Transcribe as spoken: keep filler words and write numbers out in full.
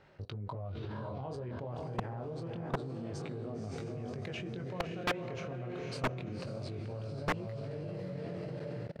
A, a hazai partneri hálózatunk az úgy néz ki, hogy vannak értékesítő partnereink, és vannak szakkivitelező partnereink.